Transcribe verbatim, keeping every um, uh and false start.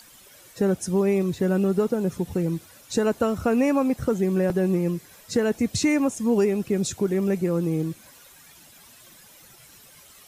של הצבועים, של הנודות הנפוחים, של התרחנים המתחזים לידנים, של הטיפשים הסבורים כי הם שקולים לגאונים.